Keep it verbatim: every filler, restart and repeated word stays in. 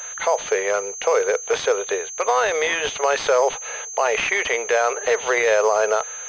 coffee and toilet facilities, but I amused myself by shooting down every airliner